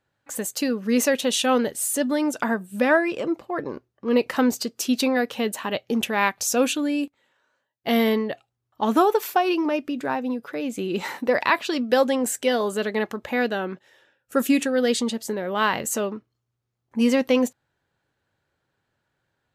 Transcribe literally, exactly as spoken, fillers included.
Too, research has shown that siblings are very important when it comes to teaching our kids how to interact socially. And although the fighting might be driving you crazy, they're actually building skills that are going to prepare them for future relationships in their lives. So these are things